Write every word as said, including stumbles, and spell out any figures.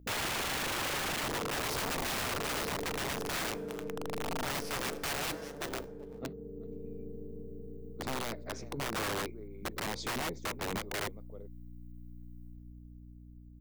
Así como de promociones, no me acuerdo.